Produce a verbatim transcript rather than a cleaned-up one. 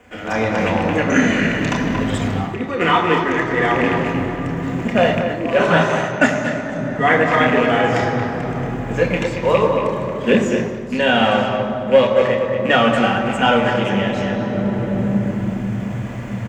Not yet, no. Never. You can play Monopoly for the next eight hours. Okay. That's nice. Drive the car into guys. Is it going to explode? Is it? No. Well, okay. No, it's not. It's not overheating yet.